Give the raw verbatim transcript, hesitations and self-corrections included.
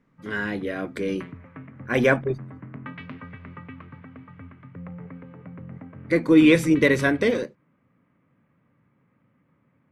Ah, ya, ok. Ah, ya, pues. ¿Qué cu- y es interesante?